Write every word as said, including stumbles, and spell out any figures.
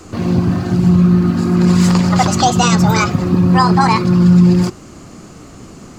I'll put this case down so when I roll the boat out,